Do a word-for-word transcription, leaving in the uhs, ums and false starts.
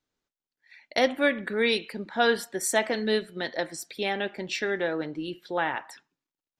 Edvard Grieg composed the second movement of his Piano Concerto in D-flat.